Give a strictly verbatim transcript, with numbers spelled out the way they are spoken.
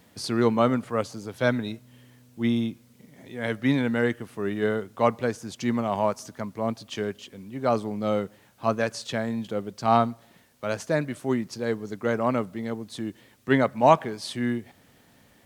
a surreal moment for us as a family. We you know, have been in America for a year. God placed this dream on our hearts to come plant a church, and you guys will know how that's changed over time. But I stand before you today with the great honor of being able to bring up Marcus, who